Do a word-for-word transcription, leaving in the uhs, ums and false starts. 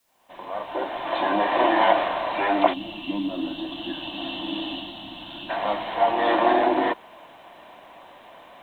Artık cennetine zengin göndermeyecektir.